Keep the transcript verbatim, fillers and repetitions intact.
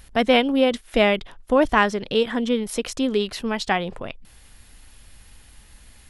By then, we had fared four thousand eight hundred sixty leagues from our starting point.